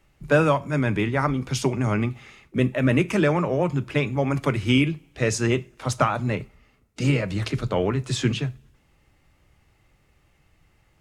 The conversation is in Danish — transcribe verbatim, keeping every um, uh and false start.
hvad om, hvad man vil. Jeg har min personlige holdning. Men at man ikke kan lave en overordnet plan, hvor man får det hele passet ind fra starten af, det er virkelig for dårligt, det synes jeg.